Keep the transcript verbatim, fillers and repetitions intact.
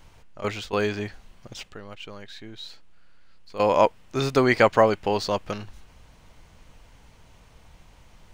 I was just lazy. That's pretty much the only excuse. So I'll, this is the week I'll probably pull something.